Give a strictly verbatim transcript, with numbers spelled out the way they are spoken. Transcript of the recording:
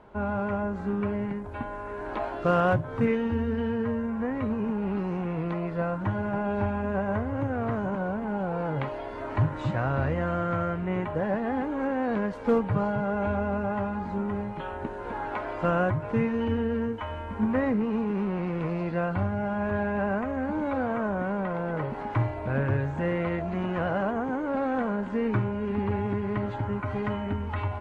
कातिल नहीं रहा शायाने दस्त बाजुए कातिल नहीं रहा अर्ज़े नियाज़ इश्क़ के।